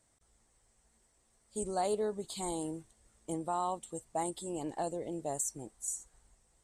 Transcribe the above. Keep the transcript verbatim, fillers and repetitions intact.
He later became involved with banking and other investments.